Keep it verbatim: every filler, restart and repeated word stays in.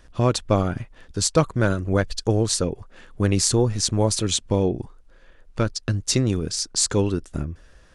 Hard by, the stockman wept also when he saw his master's bowl, but Antinous scolded them.